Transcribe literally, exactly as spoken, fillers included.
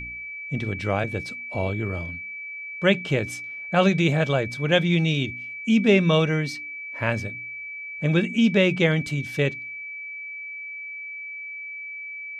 into a drive that's all your own. Brake kits, L E D headlights, whatever you need, eBay Motors has it. And with eBay Guaranteed Fit,